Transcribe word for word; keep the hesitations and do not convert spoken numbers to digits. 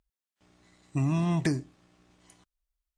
ഉണ്ട്.